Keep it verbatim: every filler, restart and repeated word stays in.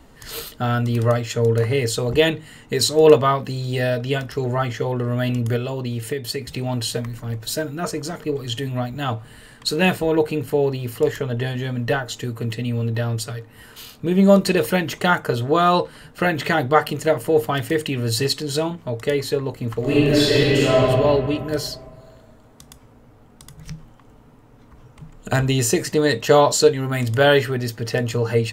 and the right shoulder here. So again, it's all about the uh, the actual right shoulder remaining below the fib sixty-one to seventy-five percent, and that's exactly what it's doing right now. So therefore, looking for the flush on the German DAX to continue on the downside. Moving on to the French C A C as well. French C A C back into that four five fifty resistance zone. Okay, so looking for weakness as well, weakness. And the sixty minute chart certainly remains bearish with this potential H